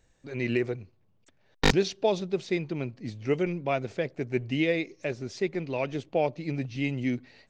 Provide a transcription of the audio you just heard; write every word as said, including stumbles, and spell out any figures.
eleven. This positive sentiment is driven by the fact that the D A, as the second largest party in the G N U,